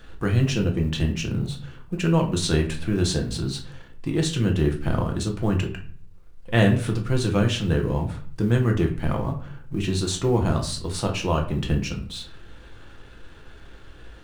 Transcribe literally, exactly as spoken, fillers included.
apprehension of intentions which are not perceived through the senses, the estimative power is appointed, and for the preservation thereof, the memorative power, which is a storehouse of such like intentions.